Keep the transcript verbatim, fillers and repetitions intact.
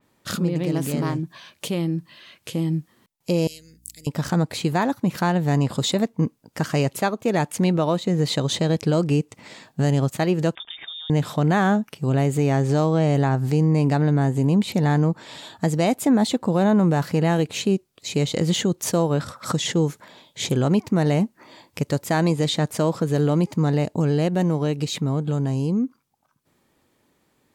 חמירי הזמן. כן, כן. אני ככה מקשיבה לך, מיכל, ואני חושבת, ככה יצרתי לעצמי בראש איזו שרשרת לוגית, ואני רוצה לבדוק נכונה, כי אולי זה יעזור להבין גם למאזינים שלנו. אז בעצם מה שקורה לנו באכילה הרגשית, שיש איזשהו צורך חשוב שלא מתמלא, כתוצאה מזה שהצורך הזה לא מתמלא, עולה בנו רגש מאוד לא נעים,